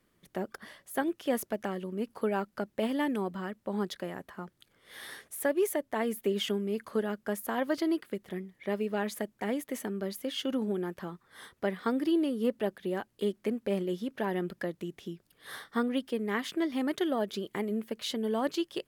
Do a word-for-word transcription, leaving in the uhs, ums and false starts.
तक संघ के अस्पतालों में खुराक का पहला नौभार पहुंच गया था। सभी सत्ताईस देशों में खुराक का सार्वजनिक वितरण रविवार सत्ताईस दिसंबर से शुरू होना था, पर हंगरी ने यह प्रक्रिया एक दिन पहले ही प्रारंभ कर दी थी। हंगरी के नेशनल हेमेटोलॉजी एंड इन्फेक्शनोलॉजी के